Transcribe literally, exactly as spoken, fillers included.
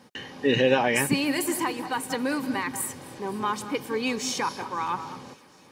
See, this is how you bust a move, Max. No mosh pit for you, Shaka Bra.